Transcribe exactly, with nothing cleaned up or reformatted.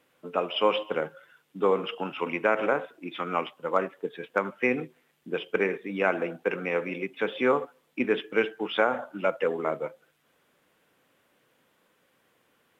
del sostre, doncs consolidar-les, i són els treballs que s'estan fent. Després hi ha la impermeabilització i després posar la teulada.